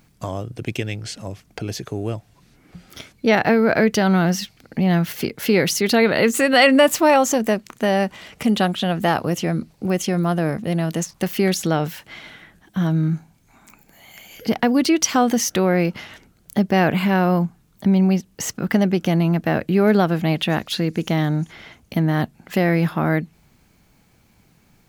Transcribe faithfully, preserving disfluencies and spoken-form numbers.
are the beginnings of political will. Yeah, I wrote down when I was, you know, fierce. You're talking about, it's, and that's why also the the conjunction of that with your with your mother. You know, this the fierce love. Um, would you tell the story about how? I mean, we spoke in the beginning about your love of nature actually began in that very hard